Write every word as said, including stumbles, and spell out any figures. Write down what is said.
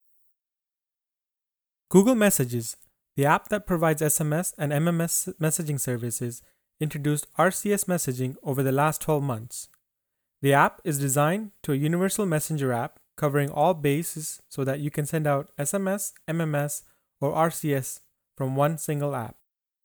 Google Messages, the app that provides S M S and M M S messaging services, introduced R C S messaging over the last twelve months. The app is designed to a universal messenger app covering all bases so that you can send out S M S, M M S, or R C S from one single app.